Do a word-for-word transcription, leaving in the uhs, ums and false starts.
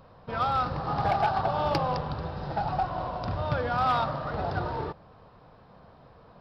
Ja. Oh. Oh ja.